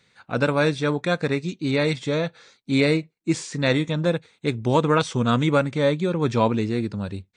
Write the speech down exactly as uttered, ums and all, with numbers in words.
Otherwise جو ہے وہ کیا کرے گی, اے آئی جو ہے اے آئی اس سینیریو کے اندر ایک بہت بڑا سونامی بن کے آئے گی اور وہ جاب لے جائے گی تمہاری.